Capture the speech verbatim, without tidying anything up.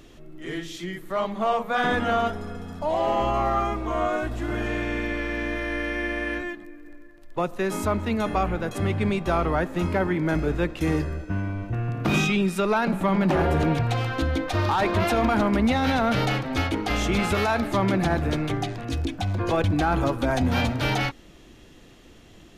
Is she from Havana or Madrid? But there's something about her that's making me doubt her. I think I remember the kid. She's a Latin from Manhattan. I can tell by her mañana. She's a Latin from Manhattan, but not Havana.